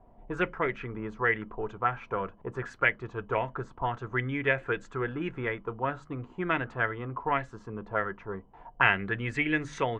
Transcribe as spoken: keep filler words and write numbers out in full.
is approaching the Israeli port of Ashdod. It's expected to dock as part of renewed efforts to alleviate the worsening humanitarian crisis in the territory. And a New Zealand soldier